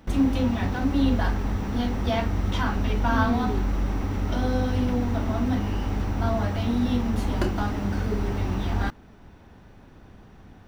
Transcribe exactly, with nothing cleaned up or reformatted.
จริงๆอ่ะก็มีแบบแยบๆถามไปบ้างว่าเอออยู่แบบว่าเหมือนเราได้ยินเสียงตอนกลางคืนอย่างเงี้ย